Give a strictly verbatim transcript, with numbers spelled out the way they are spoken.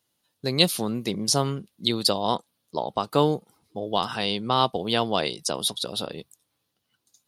另一款點心要咗蘿蔔糕，冇話係孖寶優惠就縮咗水